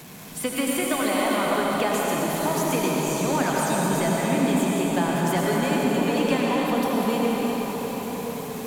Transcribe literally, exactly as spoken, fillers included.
C'était C'est dans l'air, un podcast de France Télévisions. Alors si vous a plu, n'hésitez pas à vous abonner. Vous pouvez également retrouver